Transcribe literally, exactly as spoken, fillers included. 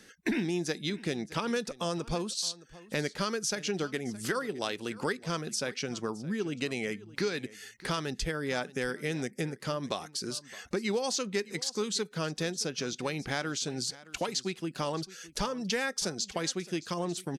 means that you can comment on the posts, and the comment sections are getting very lively. Great comment sections. We're really getting a good commentary out there in the in the com boxes. But you also get exclusive content such as Dwayne Patterson's twice weekly columns, Tom Jackson's twice weekly columns from